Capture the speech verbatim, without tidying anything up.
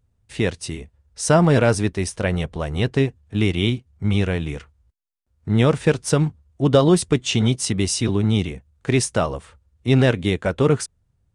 Фертии, самой развитой стране планеты, Лирей, мира Лир. Нерфертцам удалось подчинить себе силу Нири, кристаллов, энергия которых